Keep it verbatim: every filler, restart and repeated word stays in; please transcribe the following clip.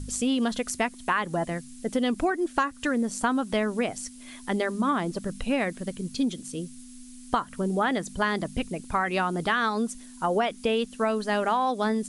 The sea must expect bad weather. It's an important factor in the sum of their risk, and their minds are prepared for the contingency. But when one has planned a picnic party on the Downs, a wet day throws out all one's